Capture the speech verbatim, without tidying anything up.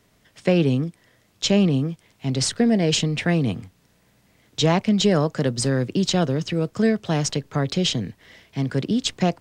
fading, chaining, and discrimination training. Jack and Jill could observe each other through a clear plastic partition and could each peck